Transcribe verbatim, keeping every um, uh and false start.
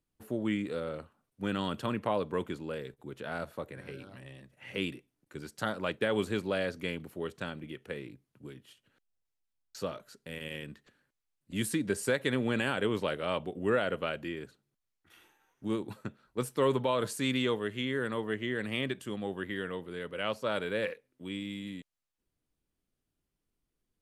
before we uh went on, Tony Pollard broke his leg, which I fucking hate, yeah. man. Hate it. Because it's time, like that was his last game before it's time to get paid, which sucks. And you see, the second it went out, it was like, oh, but we're out of ideas. We'll, let's throw the ball to C D over here and over here and hand it to him over here and over there. But outside of that, we